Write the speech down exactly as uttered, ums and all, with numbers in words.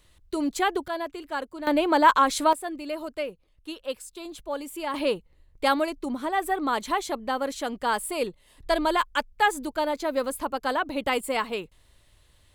तुमच्या दुकानातील कारकूनाने मला आश्वासन दिले होते की एक्सचेंज पॉलिसी आहे, त्यामुळे तुम्हाला जर माझ्या शब्दावर शंका असेल तर मला आत्ताच दुकानाच्या व्यवस्थापकाला भेटायचे आहे.